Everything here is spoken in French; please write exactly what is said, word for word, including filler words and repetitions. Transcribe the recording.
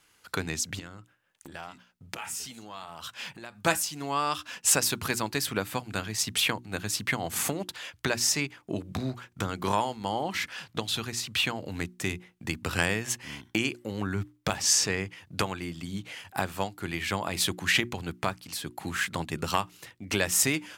connaissent bien la bassinoire. La bassinoire, ça se présentait sous la forme d'un récipient, d'un récipient en fonte placé au bout d'un grand manche. Dans ce récipient, on mettait des braises et on le passait dans les lits avant que les gens aillent se coucher pour ne pas qu'ils se couchent dans des draps glacés.